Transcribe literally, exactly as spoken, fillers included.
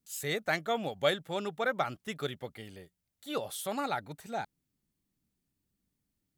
ସେ ତାଙ୍କ mobile phone ଉପରେ ବାନ୍ତି କରିପକେଇଲେ । କି ଅସନା ଲାଗୁଥିଲା!